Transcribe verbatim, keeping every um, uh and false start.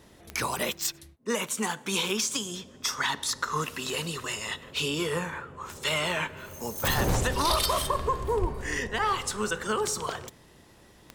Got it. Let's not be hasty. Traps could be anywhere. Here, or there, or perhaps there. That was a close one.